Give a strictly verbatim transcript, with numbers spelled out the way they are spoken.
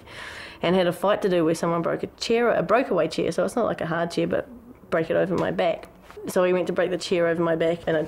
and had a fight to do where someone broke a chair, a breakaway chair, so it's not like a hard chair, but break it over my back. So he went to break the chair over my back, and it